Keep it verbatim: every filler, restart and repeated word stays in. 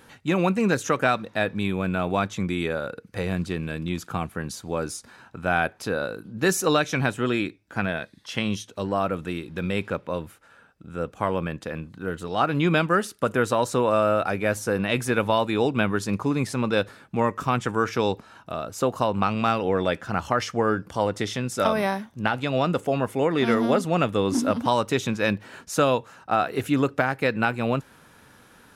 You know, one thing that struck out at me when uh, watching the uh, Bae Hyun-jin uh, news conference was that uh, this election has really kind of changed a lot of the, the makeup of the parliament. And there's a lot of new members, but there's also, uh, I guess, an exit of all the old members, including some of the more controversial uh, so-called 막말 or like kind of harsh word politicians. Um, oh, yeah. Na Kyung-won, the former floor leader, uh-huh. was one of those uh, politicians. And so uh, if you look back at Na Kyung-won,